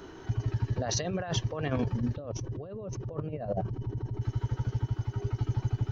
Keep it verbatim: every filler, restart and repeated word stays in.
Las hembras ponen dos huevos por nidada.